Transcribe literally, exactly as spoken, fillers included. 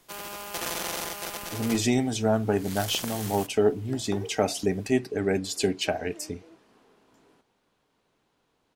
The museum is run by the National Motor Museum Trust Limited, a registered charity.